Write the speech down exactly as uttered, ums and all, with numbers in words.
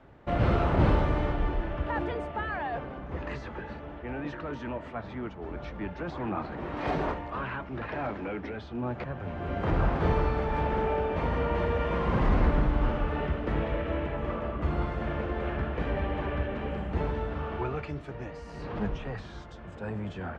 Captain Sparrow! Elizabeth, you know, these clothes do not flatter you at all. It should be a dress or nothing. I happen to have no dress in my cabin. We're looking for this. The chest of Davy Jones.